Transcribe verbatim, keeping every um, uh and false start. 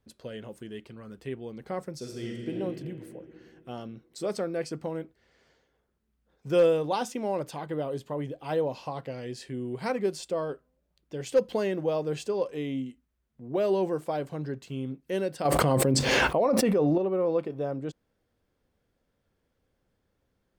play, and hopefully they can run the table in the conference as they've been known to do before. Um, so that's our next opponent. The last team I want to talk about is probably the Iowa Hawkeyes, who had a good start. They're still playing well. They're still a well over five hundred team in a tough conference. I want to take a little bit of a look at them just